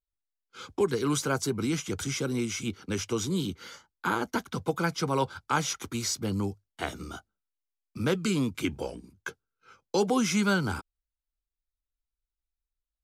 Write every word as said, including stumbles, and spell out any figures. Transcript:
Podle ilustrace byl ještě příšernější, než to zní, a tak to pokračovalo až k písmenu M. Mebinky Bong. Obojživelná